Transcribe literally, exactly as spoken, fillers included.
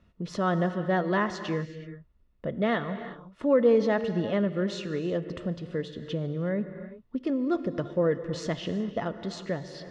We saw enough of that last year. But now, four days after the anniversary of the twenty-first of January, we can look at the horrid procession without distress.